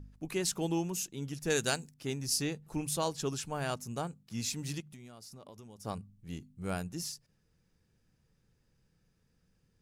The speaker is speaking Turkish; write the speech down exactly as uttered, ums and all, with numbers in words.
Bu kez konuğumuz İngiltere'den, kendisi kurumsal çalışma hayatından girişimcilik dünyasına adım atan bir mühendis.